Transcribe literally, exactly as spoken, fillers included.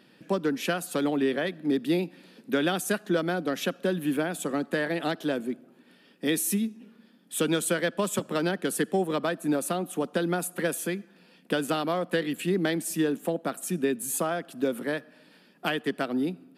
Pas d'une chasse selon les règles, mais bien de l'encerclement d'un cheptel vivant sur un terrain enclavé. Ainsi, ce ne serait pas surprenant que ces pauvres bêtes innocentes soient tellement stressées qu'elles en meurent terrifiées, même si elles font partie des dix cerfs qui devraient être épargnés.